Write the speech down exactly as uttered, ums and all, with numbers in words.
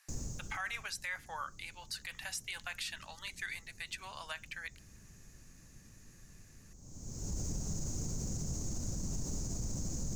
The party was therefore able to contest the election only through individual electorate.